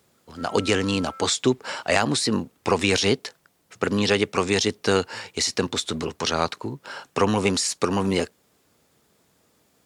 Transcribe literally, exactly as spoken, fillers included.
na oddělení, na postup a já musím prověřit, v první řadě prověřit, jestli ten postup byl v pořádku, promluvím, promluvím jak